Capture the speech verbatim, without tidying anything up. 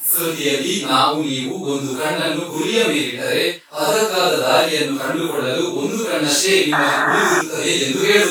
ಕೃತಿಯಲ್ಲಿ ನಾವು ನೀವು ಒಂದು ಕಣ್ಣನ್ನು ಗುರಿಯ ಮೇಲಿಟ್ಟರೆ ಅದಕ್ಕಾದ ದಾರಿಯನ್ನು ಕಂಡುಕೊಳ್ಳಲು ಒಂದು ಕಣ್ಣಷ್ಟೇ ನಿಮಗೆ ಉಳಿದಿರುತ್ತದೆ ಎಂದು ಹೇಳುತ್ತಾರೆ.